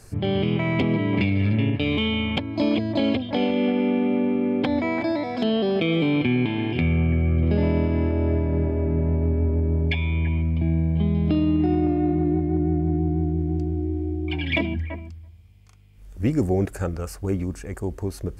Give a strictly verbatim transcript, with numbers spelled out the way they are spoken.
Wie gewohnt kann das Way Huge Echo Puss mit